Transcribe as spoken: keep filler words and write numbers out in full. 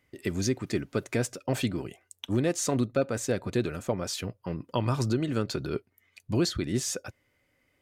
et vous écoutez le podcast Amphigouri. Vous n'êtes sans doute pas passé à côté de l'information. En, en mars deux mille vingt-deux, Bruce Willis a